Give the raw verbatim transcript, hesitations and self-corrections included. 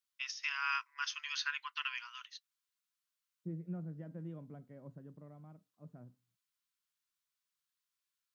que sea más universal en cuanto a navegadores. Sí, sí, no sé, ya te digo, en plan que, o sea, yo programar, o sea,